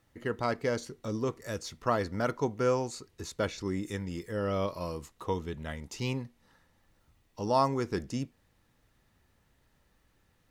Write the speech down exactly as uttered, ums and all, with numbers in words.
Care Podcast, a look at surprise medical bills, especially in the era of covid nineteen, along with a deep